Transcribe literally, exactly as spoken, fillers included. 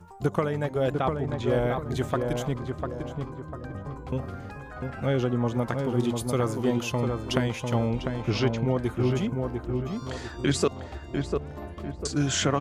do kolejnego etapu, do kolejnego gdzie, etapu gdzie, gdzie faktycznie, gdzie faktycznie, gdzie faktycznie, no jeżeli można tak no jeżeli powiedzieć, można coraz tak większą coraz częścią, częścią żyć młodych ludzi. Młodych ludzi. Wiesz co, wiesz co, szeroko